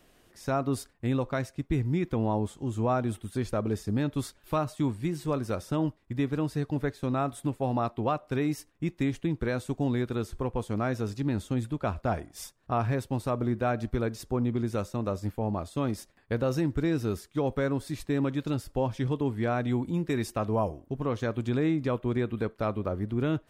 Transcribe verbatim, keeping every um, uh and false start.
fixados em locais que permitam aos usuários dos estabelecimentos fácil visualização e deverão ser confeccionados no formato A três e texto impresso com letras proporcionais às dimensões do cartaz. A responsabilidade pela disponibilização das informações é das empresas que operam o sistema de transporte rodoviário interestadual. O projeto de lei, de autoria do deputado Davi Duran,